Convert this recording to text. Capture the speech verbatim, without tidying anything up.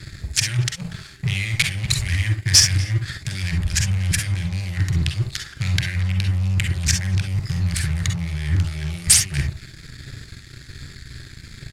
¿cierto? Y que otros empezaron en la Diputación Provincial de modo muy pronto a traer un reconocimiento a una figura como la de la de Olga Silva.